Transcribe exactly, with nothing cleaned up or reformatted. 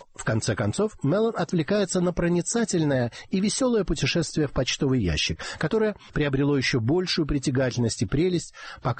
В конце концов, Мелон отвлекается на проницательное и веселое путешествие в почтовый ящик, которое приобрело еще большую притягательность и прелесть, пока